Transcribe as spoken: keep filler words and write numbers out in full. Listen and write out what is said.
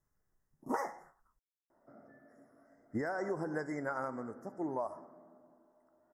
يا أيها الذين آمنوا اتقوا الله